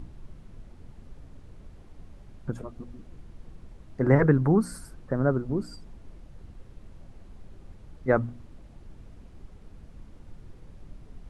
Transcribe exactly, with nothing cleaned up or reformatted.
مش عارف. اللي هي بالبوس، تعملها بالبوس. يلا.